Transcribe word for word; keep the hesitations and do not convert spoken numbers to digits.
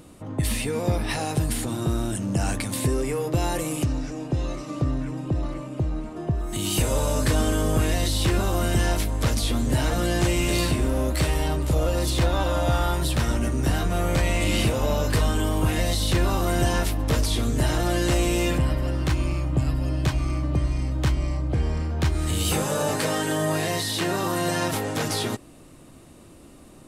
If you're having fun, I can feel your body. You're gonna wish you left, but you'll never leave. You can put your arms around a memory. You're gonna wish you left, but you'll never leave. You're gonna wish you left, but you'll